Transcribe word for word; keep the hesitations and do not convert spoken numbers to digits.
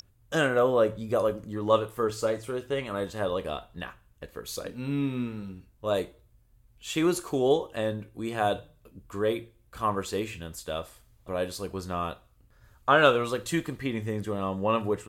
I don't know, like, you got, like, your love at first sight sort of thing, and I just had, like, a nah at first sight. Mm. Like, she was cool, and we had great conversation and stuff, but I just, like, was not... I don't know, there was, like, two competing things going on, one of which